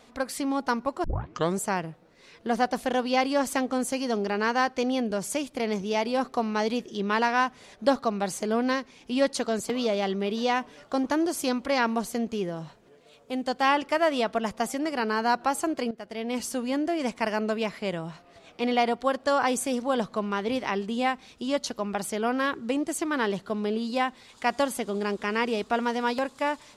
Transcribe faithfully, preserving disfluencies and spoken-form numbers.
Próximo tampoco Consar. Los datos ferroviarios se han conseguido en Granada teniendo seis trenes diarios con Madrid y Málaga, dos con Barcelona y ocho con Sevilla y Almería, contando siempre ambos sentidos. En total, cada día por la estación de Granada pasan treinta trenes subiendo y descargando viajeros. En el aeropuerto hay seis vuelos con Madrid al día y ocho con Barcelona, veinte semanales con Melilla, catorce con Gran Canaria y Palma de Mallorca,